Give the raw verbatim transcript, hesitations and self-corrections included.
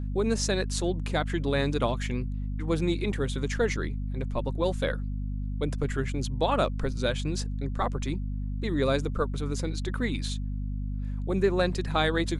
When the Senate sold captured land at auction, it was in the interest of the Treasury and of public welfare. When the patricians bought up possessions and property, they realized the purpose of the Senate's decrees. When they lent at high rates of